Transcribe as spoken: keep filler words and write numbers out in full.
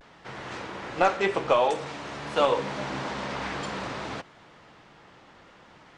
not difficult. So